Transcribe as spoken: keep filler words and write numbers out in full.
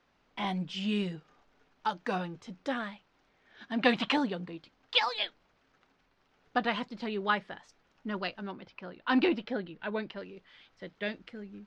And you are going to die. I'm going to kill you. I'm going to kill you. But I have to tell you why first. No, wait, I'm not meant to kill you. I'm going to kill you. I won't kill you. So don't kill you.